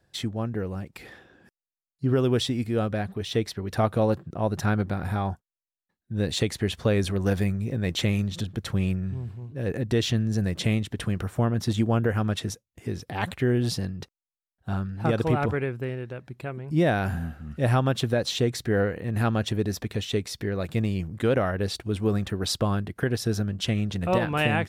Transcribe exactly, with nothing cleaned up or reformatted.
You wonder, like, you really wish that you could go back with Shakespeare. We talk all the, all the time about how the Shakespeare's plays were living and they changed between mm-hmm. editions and they changed between performances. You wonder how much his, his actors and um, how the other collaborative people, they ended up becoming. Yeah. Mm-hmm. How much of that's Shakespeare and how much of it is because Shakespeare, like any good artist, was willing to respond to criticism and change and adapt. Oh, my,